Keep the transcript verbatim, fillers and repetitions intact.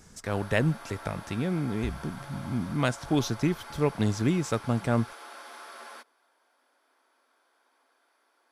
ganska ordentligt. Antingen mest positivt förhoppningsvis att man kan